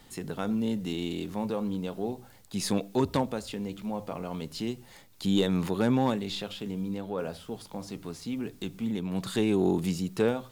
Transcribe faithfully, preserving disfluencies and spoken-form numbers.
c'est de ramener des vendeurs de minéraux qui sont autant passionnés que moi par leur métier, qui aiment vraiment aller chercher les minéraux à la source quand c'est possible, et puis les montrer aux visiteurs